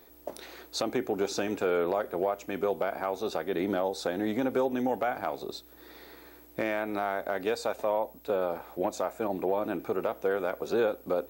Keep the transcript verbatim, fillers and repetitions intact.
Some people just seem to like to watch me build bat houses. I get emails saying, are you going to build any more bat houses? And I, I guess I thought uh, once I filmed one and put it up there, that was it. But